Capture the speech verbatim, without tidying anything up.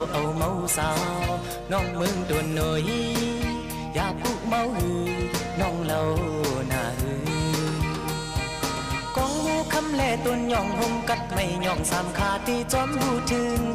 Âu máu sao non mương tuần nổi ya phụ máu hư non lâu nà hư con ngu khăm lệ tuần nhong hông cắt mây nhong sam khá ti chóm hù trưng